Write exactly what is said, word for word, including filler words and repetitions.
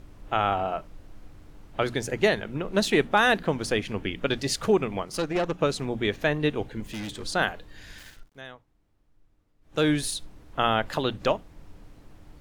uh, I was going to say, again, not necessarily a bad conversational beat, but a discordant one. So the other person will be offended or confused or sad. Now, those uh, colored dots